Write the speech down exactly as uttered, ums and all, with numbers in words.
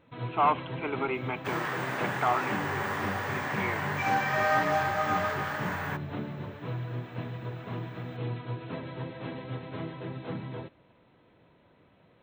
soft silvery metal that tarnishes in air.